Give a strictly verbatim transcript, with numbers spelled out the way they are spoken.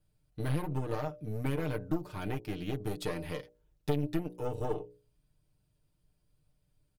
مہر بولا میرا لڈو کھانے کے لیے بے چین ہے، ٹن ٹن او ہو۔